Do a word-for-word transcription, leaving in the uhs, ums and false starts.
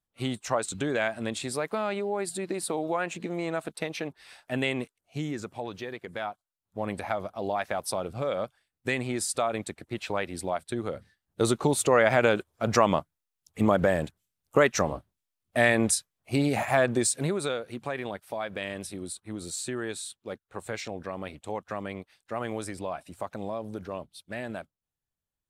he tries to do that. And then she's like, oh, you always do this, or why aren't you giving me enough attention? And then he is apologetic about wanting to have a life outside of her. Then he is starting to capitulate his life to her. There was a cool story. I had a, a drummer in my band, great drummer. And he had this, and he was a, he played in like five bands. He was, he was a serious, like professional drummer. He taught drumming. Drumming was his life. He fucking loved the drums. Man, that